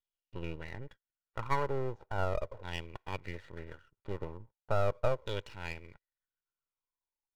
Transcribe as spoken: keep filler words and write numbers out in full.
New Land. The holidays are a time, obviously, of giving, but also a time